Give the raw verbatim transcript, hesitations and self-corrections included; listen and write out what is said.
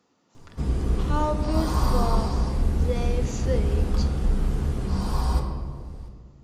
How beautiful they fit.